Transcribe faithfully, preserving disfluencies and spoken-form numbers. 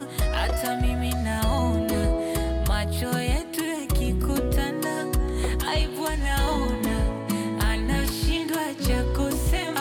hata mimi naona macho yetu yakikutana, aibu anaona, anashindwa cha kusema.